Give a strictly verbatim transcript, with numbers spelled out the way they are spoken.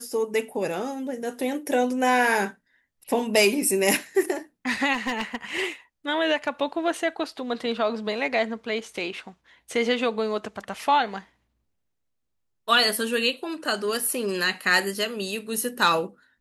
estou decorando, ainda estou entrando na fanbase, né? Não, mas daqui a pouco você acostuma. Tem jogos bem legais no PlayStation. Você já jogou em outra plataforma? Olha, só joguei computador assim, na casa de amigos e tal.